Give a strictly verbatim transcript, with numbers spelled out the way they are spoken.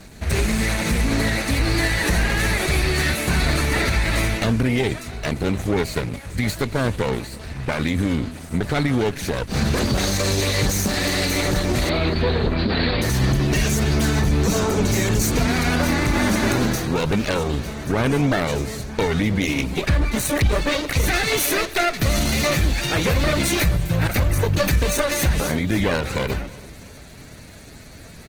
Andriette Anton Fuesen, Vista Carpos, Ballyhoo, Makali Workshop. Robin L, Ryan Miles, Orly B. Anita Yarkar.